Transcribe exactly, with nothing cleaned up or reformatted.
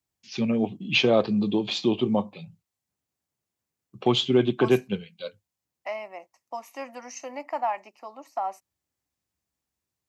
sonra iş hayatında da ofiste oturmaktan. Postüre dikkat Post- etmemekten. Evet. Postür duruşu ne kadar dik olursa aslında